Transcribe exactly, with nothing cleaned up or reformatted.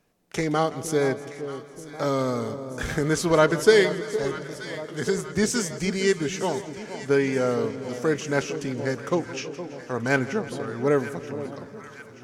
came out and said, uh, and this is what I've been saying, this is this is Didier Deschamps, the, uh, the French national team head coach, or manager, I'm sorry, whatever the fuck you want to call him.